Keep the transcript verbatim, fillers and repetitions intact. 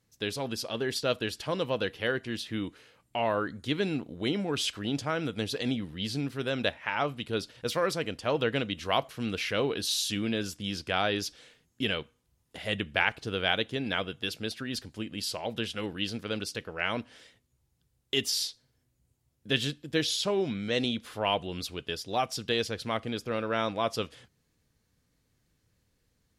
there's all this other stuff. There's a ton of other characters who are given way more screen time than there's any reason for them to have, because as far as I can tell, they're going to be dropped from the show as soon as these guys, you know, head back to the Vatican. Now that this mystery is completely solved, there's no reason for them to stick around. It's there's just, there's so many problems with this. Lots of Deus Ex Machina is thrown around, lots of